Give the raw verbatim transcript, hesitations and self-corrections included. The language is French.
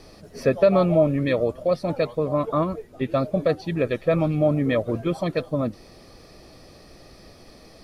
Cet amendement numéro trois cent quatre-vingt-un est incompatible avec l'amendement numéro deux cent quatre-vingt-dix.